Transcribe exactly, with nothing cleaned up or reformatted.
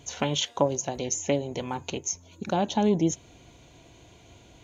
French coins that they sell in the market. You can actually do this